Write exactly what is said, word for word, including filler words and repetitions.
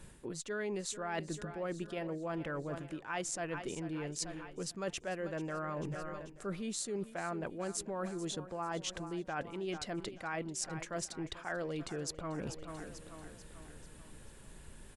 It was during this ride that the boy began to wonder whether the eyesight of the Indians was much better than their own, for he soon found that once more he was obliged to leave out any attempt at guidance and trust entirely to his pony.